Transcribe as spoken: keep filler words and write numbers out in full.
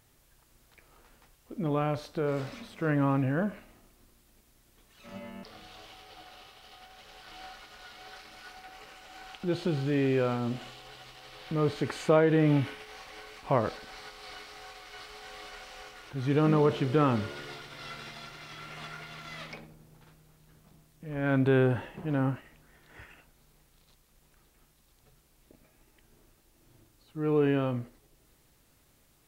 Putting the last uh, string on here. This is the uh, most exciting part, because you don't know what you've done. And, uh, you know, it's really um,